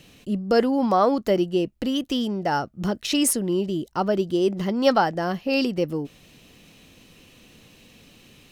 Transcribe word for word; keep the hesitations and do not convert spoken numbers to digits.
ಇಬ್ಬರೂ ಮಾವುತರಿಗೆ ಪ್ರೀತಿಯಿಂದ ಬಕ್ಷೀಸು ನೀಡಿ ಅವರಿಗೆ ಧನ್ಯವಾದ ಹೇಳಿದೆವು.